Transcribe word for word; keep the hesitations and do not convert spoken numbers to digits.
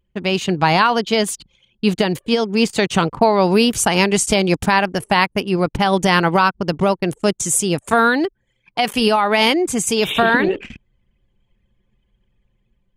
conservation biologist. You've done field research on coral reefs. I understand you're proud of the fact that you rappelled down a rock with a broken foot to see a fern, F E R N, to see a fern.